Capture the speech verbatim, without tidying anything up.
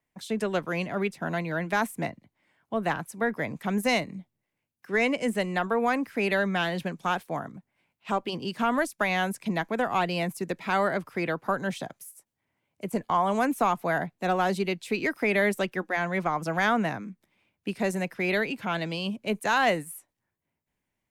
actually delivering a return on your investment. Well, that's where Grin comes in. Grin is the number one creator management platform, helping e-commerce brands connect with their audience through the power of creator partnerships. It's an all-in-one software that allows you to treat your creators like your brand revolves around them. Because in the creator economy, it does.